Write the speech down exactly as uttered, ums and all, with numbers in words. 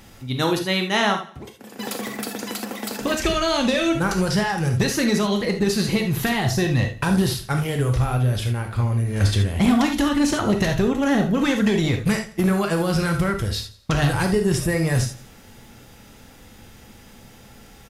You know his name now. What's going on, dude? Nothing. What's happening? This thing is all. This is hitting fast, isn't it? I'm just. I'm here to apologize for not calling in yesterday. Man, why are you talking us out like that, dude? What happened? What did we ever do to you? Man, you know what? It wasn't on purpose. What happened? I did this thing as.